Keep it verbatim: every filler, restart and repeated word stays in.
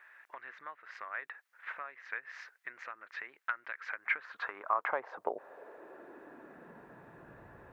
On his mother's side, phthisis, insanity, and eccentricity are traceable.